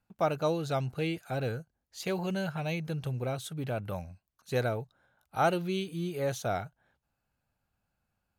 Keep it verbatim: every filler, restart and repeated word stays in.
पार्कआव जामफै आरो सेवहोनो हानाय दोनथुमग्रा सुबिदा दं, जेराव आर.वी.ई.एस.आ